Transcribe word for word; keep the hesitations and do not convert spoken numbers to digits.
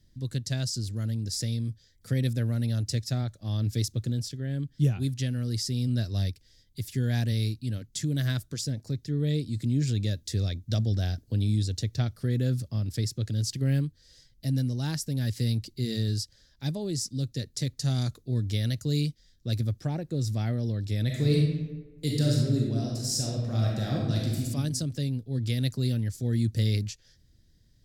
People Could Test is running the same creative they're running on TikTok on Facebook and Instagram. Yeah. We've generally seen that, like, if you're at a, you know, two and a half percent click-through rate, you can usually get to like double that when you use a TikTok creative on Facebook and Instagram. And then the last thing I think is I've always looked at TikTok organically. Like if a product goes viral organically, it does really well to sell a product out. Like if you find something organically on your For You page